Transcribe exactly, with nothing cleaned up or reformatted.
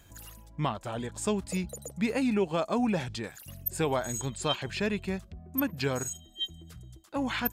مع تعليق صوتي بأي لغة أو لهجة، سواء كنت صاحب شركة، متجر، أو حتى